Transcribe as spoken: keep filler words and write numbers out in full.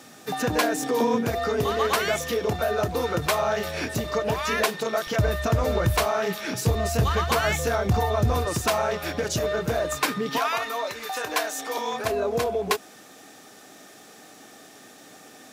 Tedesco, becco in mega schiedo, bella dove vai? Ti connetti lento, la chiavetta non wifi. Sono sempre qua e se ancora non lo sai, piacere Vez, mi chiamano il tedesco. Bella uomo